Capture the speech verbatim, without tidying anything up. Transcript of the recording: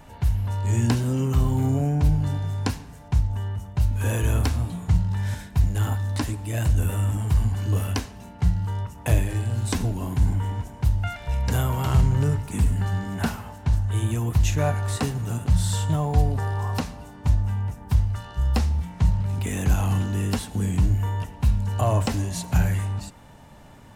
is alone. Better not together, but as one. Now I'm looking out at your tracks in the snow. Get all this wind off this ice.